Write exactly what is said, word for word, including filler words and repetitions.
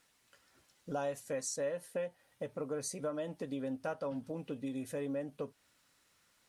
La F S F è progressivamente diventata un punto di riferimento